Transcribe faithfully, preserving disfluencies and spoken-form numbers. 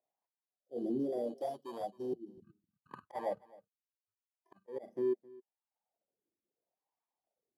แต่ไม่มีอะไรแก้ตัวที่ขนาดก็อยากที่